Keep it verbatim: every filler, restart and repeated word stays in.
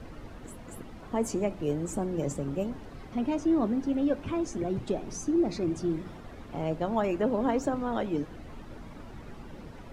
開始一卷新嘅聖經。很開心，我們今天又開始了一卷新的聖經。誒，咁我亦都好開心啦！我原